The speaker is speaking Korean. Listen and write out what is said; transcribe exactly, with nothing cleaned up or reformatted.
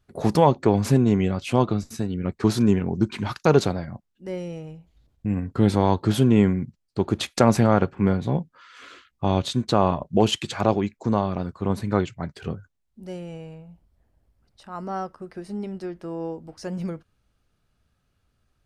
고등학교 선생님이랑 중학교 선생님이랑 교수님이랑 뭐 느낌이 확 다르잖아요. 네. 음, 그래서 교수님 또 그 직장 생활을 보면서 아, 진짜 멋있게 잘하고 있구나라는 그런 생각이 좀 많이 들어요. 네. 저 아마 그 교수님들도 목사님을